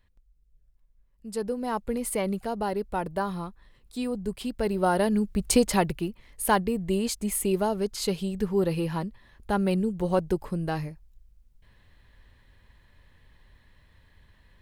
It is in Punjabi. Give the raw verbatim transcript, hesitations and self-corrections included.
ਜਦੋਂ ਮੈਂ ਆਪਣੇ ਸੈਨਿਕਾਂ ਬਾਰੇ ਪੜ੍ਹਦਾ ਹਾਂ ਕਿ ਉਹ ਦੁਖੀ ਪਰਿਵਾਰਾਂ ਨੂੰ ਪਿੱਛੇ ਛੱਡ ਕੇ ਸਾਡੇ ਦੇਸ਼ ਦੀ ਸੇਵਾ ਵਿੱਚ ਸ਼ਹੀਦ ਹੋ ਰਹੇ ਹਨ ਤਾਂ ਮੈਨੂੰ ਬਹੁਤ ਦੁੱਖ ਹੁੰਦਾ ਹੈ।